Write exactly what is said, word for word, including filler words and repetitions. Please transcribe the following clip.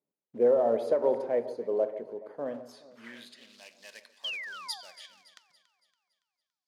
There are several types of electrical currents used in magnetic particle inspection.